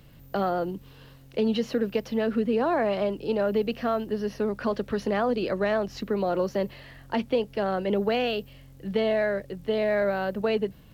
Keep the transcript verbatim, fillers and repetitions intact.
Um, and you just sort of get to know who they are, and, you know, they become, there's a sort of cult of personality around supermodels, and I think, um, in a way, they're, they're, uh, the way that